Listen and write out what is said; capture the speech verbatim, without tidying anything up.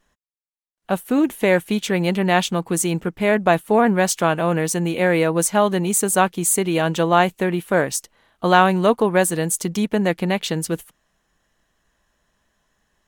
A food fair featuring international cuisine prepared by foreign restaurant owners in the area was held in Isazaki City on July thirty-first, allowing local residents to deepen their connections with food.